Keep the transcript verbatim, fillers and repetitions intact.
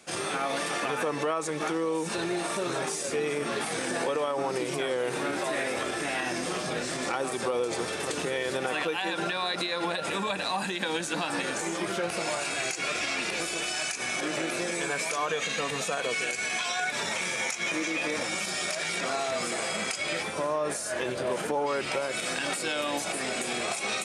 If I'm browsing through, let's see, what do I want to hear? Isley Brothers. Okay, and then I like, click I it. I have no idea what, what audio is on this. And that's the audio controls inside, okay. Um, Pause, and you can go forward, back. And so...